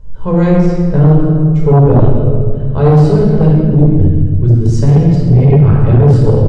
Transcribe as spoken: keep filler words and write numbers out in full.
Horace L. Traubel. I assert that Whitman was the sanest man I ever saw.